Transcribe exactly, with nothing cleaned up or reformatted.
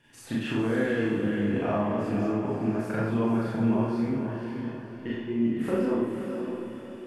streetwear, e, algo às vezes um pouco mais casual, mais formalzinho. E, e fazer,